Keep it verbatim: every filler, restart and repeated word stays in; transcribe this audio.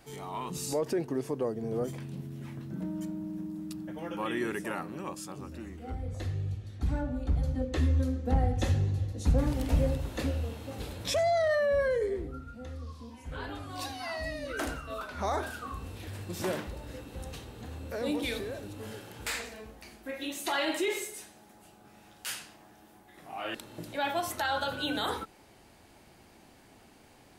Yes. Hva tenker du for dagen i dag? Bare gjøre greiene, altså. Hæ? Få se. Thank you. Freaking scientist! I hvert fall styled av Ina.